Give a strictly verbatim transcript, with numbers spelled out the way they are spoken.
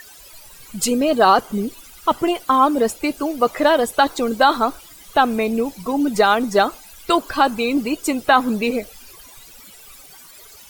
ਜਿਵੇਂ ਰਾਤ ਨੂੰ ਆਪਣੇ ਆਮ ਰਸਤੇ ਤੋਂ ਵੱਖਰਾ ਰਸਤਾ ਚੁਣਦਾ ਹਾਂ ਤਾਂ ਮੈਨੂੰ ਗੁੰਮ ਜਾਣ ਜਾਂ ਧੋਖਾ ਦੇਣ ਦੀ ਚਿੰਤਾ ਹੁੰਦੀ ਹੈ।